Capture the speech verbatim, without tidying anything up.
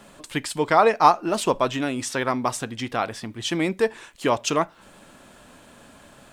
Flix Vocale ha la sua pagina Instagram, basta digitare semplicemente chiocciola